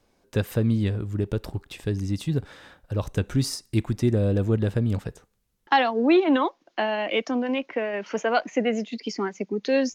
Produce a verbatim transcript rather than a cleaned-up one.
ta famille voulait pas trop que tu fasses des études, alors t'as plus écouté la, la voix de la famille en fait. Alors oui et non, euh, étant donné qu'il faut savoir que c'est des études qui sont assez coûteuses,